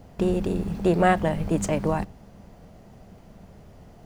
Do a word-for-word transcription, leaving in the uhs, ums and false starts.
ดีดีดีมากเลยดีใจด้วย